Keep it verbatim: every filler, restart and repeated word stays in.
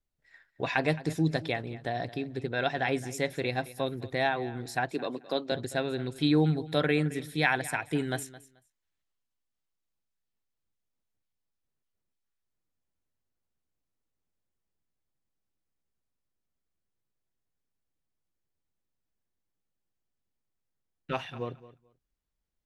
وحاجات تفوتك. يعني انت اكيد بتبقى الواحد عايز يسافر يهاف فن بتاع، وساعات يبقى متقدر بسبب انه في يوم مضطر ينزل فيه على ساعتين مثلا. صح برضه.